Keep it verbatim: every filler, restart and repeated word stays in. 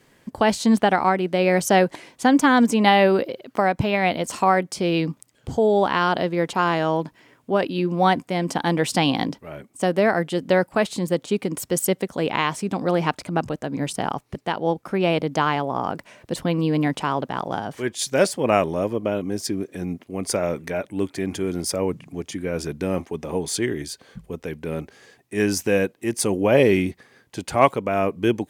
questions that are already there. So sometimes, you know, for a parent, it's hard to pull out of your child what you want them to understand. Right. So there are just, there are questions that you can specifically ask. You don't really have to come up with them yourself, but that will create a dialogue between you and your child about love. Which that's what I love about it, Missy. And once I got looked into it and saw what, what you guys had done with the whole series, what they've done, is that it's a way to talk about biblical